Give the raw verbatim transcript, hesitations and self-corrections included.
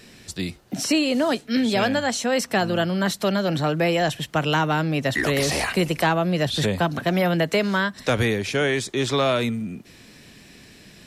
dir. Sí, no, i sí. a banda d'això és que durant una estona doncs, el veia, després parlàvem i després criticàvem i després sí. canviàvem de tema. Està bé, això és, és la... In...